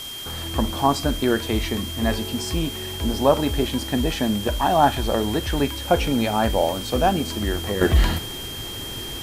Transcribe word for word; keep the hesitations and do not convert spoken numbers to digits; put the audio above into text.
from constant irritation. And as you can see in this lovely patient's condition, the eyelashes are literally touching the eyeball, and so that needs to be repaired.